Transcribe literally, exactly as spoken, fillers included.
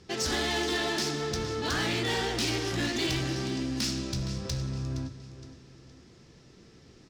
Tränen, meine Hilfe für dich.